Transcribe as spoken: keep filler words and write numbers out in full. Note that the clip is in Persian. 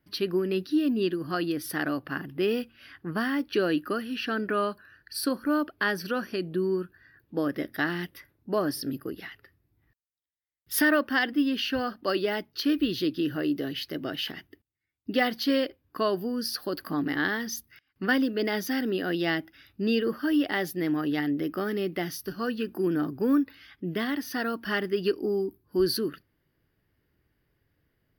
چگونگی نیروهای سراپرده و جایگاهشان را سهراب از راه دور با دقت باز می‌گوید. سراپرده شاه باید چه ویژگی‌هایی داشته باشد؟ گرچه کاووس خودکامه است، ولی به نظر می آید نیروهای از نمایندگان دسته‌های گوناگون در سراپرده او حضور